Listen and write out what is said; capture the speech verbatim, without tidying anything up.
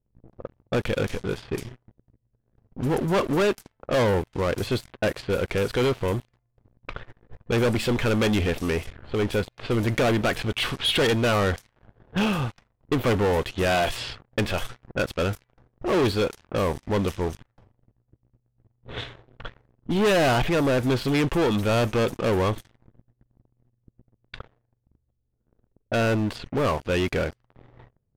Okay, okay, let's see. What, what, where? Oh, right, let's just exit. Okay, let's go to the farm. Maybe there'll be some kind of menu here for me. Something to, something to guide me back to the tr straight and narrow. Info board, yes. Enter. That's better. Oh, is it? Oh, wonderful. Yeah, I think I might have missed something important there, but oh well. And, well, there you go.